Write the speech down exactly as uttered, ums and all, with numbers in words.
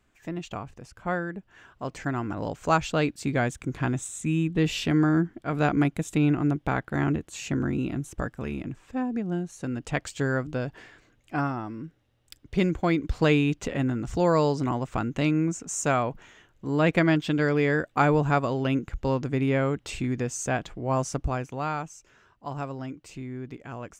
finished off this card. I'll turn on my little flashlight so you guys can kind of see the shimmer of that mica stain on the background. It's shimmery and sparkly and fabulous, and the texture of the um, pinpoint plate and then the florals and all the fun things. So like I mentioned earlier, I will have a link below the video to this set while supplies last. I'll have a link to the Alex